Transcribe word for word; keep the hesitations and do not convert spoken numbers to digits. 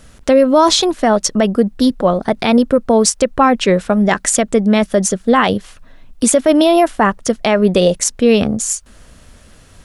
The revulsion felt by good people at any proposed departure from the accepted methods of life is a familiar fact of everyday experience.